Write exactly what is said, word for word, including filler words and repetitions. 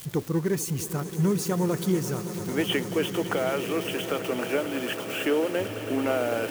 progressista, noi siamo la Chiesa. Invece in questo caso c'è stata una grande discussione, una